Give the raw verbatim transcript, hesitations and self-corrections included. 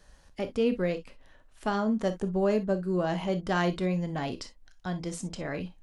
at daybreak, found that the boy Bagua had died during the night on dysentery.